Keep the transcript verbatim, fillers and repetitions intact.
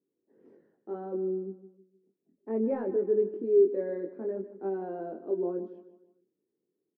Um, and yeah, they're really cute. They're kind of uh, a launch